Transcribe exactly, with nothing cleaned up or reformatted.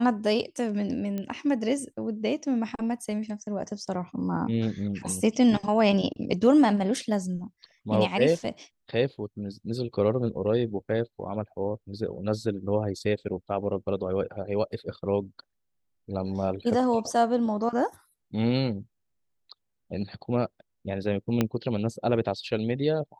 انا اتضايقت من من احمد رزق، واتضايقت من محمد سامي في نفس الوقت بصراحه. ما امم حسيت ان هو يعني الدور ما ملوش لازمه. ما يعني هو خاف عارف. خاف ونزل قرار من قريب، وخاف وعمل حوار، نزل ونزل اللي هو هيسافر وبتاع بره البلد، وهيوقف هيوقف اخراج لما ايه ده؟ الحكومه. هو بسبب الموضوع ده؟ امم ان الحكومه، يعني زي ما يكون من كتر ما الناس قلبت على السوشيال ميديا،